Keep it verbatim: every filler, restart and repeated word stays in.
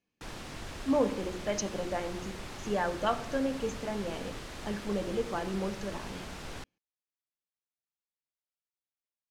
Molte le specie presenti, sia autoctone che straniere, alcune delle quali molto rare.